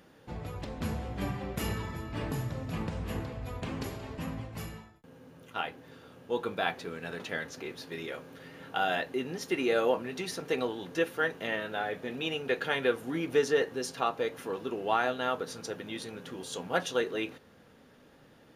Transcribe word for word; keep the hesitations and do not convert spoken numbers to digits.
Hi, welcome back to another Terranscapes video. Uh, in this video I'm going to do something a little different, and I've been meaning to kind of revisit this topic for a little while now, but since I've been using the tool so much lately,